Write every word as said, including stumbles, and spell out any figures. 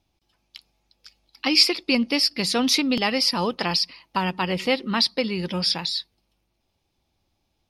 Hay serpientes que son similares a otras para parecer más peligrosas.